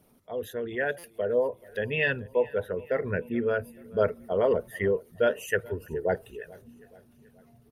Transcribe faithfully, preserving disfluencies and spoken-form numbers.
Els aliats, però, tenien poques alternatives per a l'elecció de Txecoslovàquia.